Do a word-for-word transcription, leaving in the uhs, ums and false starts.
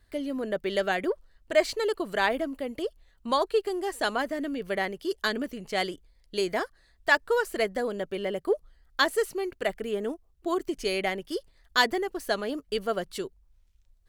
వైకల్యమున్న పిల్లవాడు ప్రశ్నలకు వ్రాయడం కంటే మౌఖికంగా సమాధానం ఇవ్వడానికి అనుమతించాలి లేదా తక్కువ శ్రద్ధ ఉన్న పిల్లలకు అసెస్మెంట్ ప్రక్రియను పూర్తి చేయడానికి అదనపు సమయం ఇవ్వవచ్చు.